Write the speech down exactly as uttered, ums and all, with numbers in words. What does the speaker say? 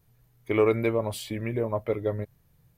che lo rendevano simile a una pergamena.